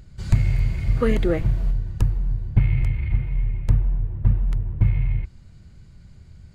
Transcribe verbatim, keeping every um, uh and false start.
ပွဲတွေ